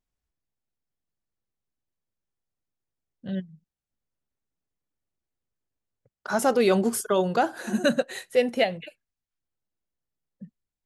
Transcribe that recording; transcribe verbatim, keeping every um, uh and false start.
음. 가사도 영국스러운가? 센티한 게?